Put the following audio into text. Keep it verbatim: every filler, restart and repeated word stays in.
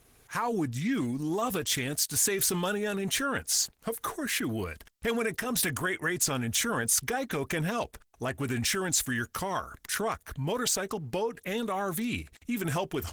How would you love a chance to save some money on insurance? Of course you would. And when it comes to great rates on insurance, Geico can help. Like with insurance for your car, truck, motorcycle, boat, and R V. Even help with